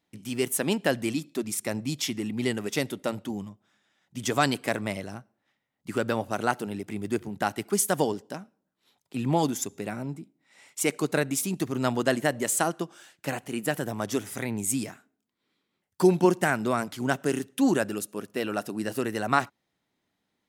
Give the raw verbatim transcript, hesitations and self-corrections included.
Diversamente dal delitto di Scandicci del millenovecentottantuno, di Giovanni e Carmela, di cui abbiamo parlato nelle prime due puntate, questa volta il modus operandi si è contraddistinto per una modalità di assalto caratterizzata da maggior frenesia, comportando anche un'apertura dello sportello lato guidatore della macchina,